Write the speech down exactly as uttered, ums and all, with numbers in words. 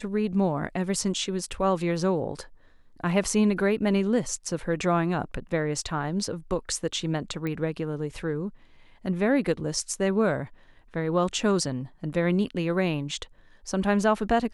to read more ever since she was twelve years old. I have seen a great many lists of her drawing up at various times of books that she meant to read regularly through, and very good lists they were, very well chosen, and very neatly arranged, sometimes alphabetically,